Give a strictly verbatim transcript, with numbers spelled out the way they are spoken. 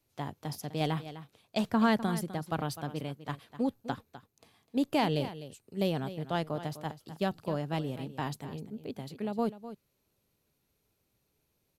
Tää, tässä vielä ehkä haetaan sitä parasta virettä, mutta mikäli Leijonat nyt aikoo tästä jatkoon ja välieriin päästä, niin pitäisi kyllä voittaa.